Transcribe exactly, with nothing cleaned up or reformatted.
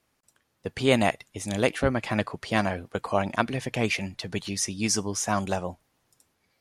The Pianet is an electromechanical piano requiring amplification to produce a usable sound level.